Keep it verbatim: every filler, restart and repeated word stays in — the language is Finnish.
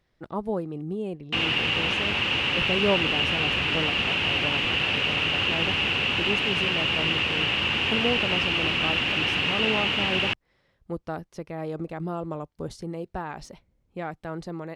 avoimin mieliliikenteeseen, että ei ole mitään sellaista, että tuolla paikkaa ei tuolla paikkaa ei tuolla käydä. Ja justiin silleen, että on, niin, on muutama semmoinen paikka, missä haluaa käydä, mutta sekään ei ole mikään maailmanloppu, jos sinne ei pääse. Ja että on semmoinen